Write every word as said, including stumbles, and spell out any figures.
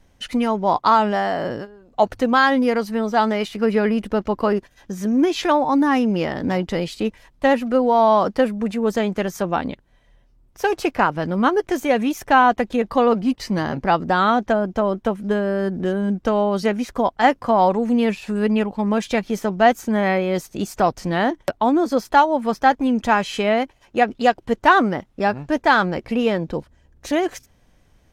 powierzchniowo, ale optymalnie rozwiązane, jeśli chodzi o liczbę pokoi, z myślą o najmie najczęściej, też było, też budziło zainteresowanie. Co ciekawe, no mamy te zjawiska takie ekologiczne, prawda? To, to, to, to zjawisko eko również w nieruchomościach jest obecne, jest istotne. Ono zostało w ostatnim czasie, jak, jak pytamy, jak pytamy klientów, czy